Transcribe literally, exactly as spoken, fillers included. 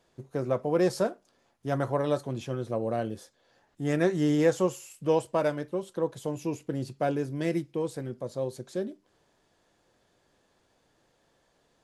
que es la pobreza, y a mejorar las condiciones laborales. Y, en el, y esos dos parámetros creo que son sus principales méritos en el pasado sexenio.